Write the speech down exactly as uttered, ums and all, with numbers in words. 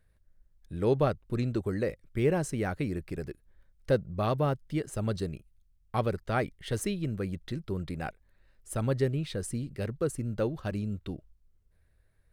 லோபாத் புரிந்துகொள்ள பேராசையாக இருக்கிறது தத் பாவாத்ய ஸமஜனி அவர் தாய் ஷசீயின் வயிற்றில் தோன்றினார் ஸமஜனி ஷசீ கர்ப்ப ஸிந்தௌ ஹரீந்து.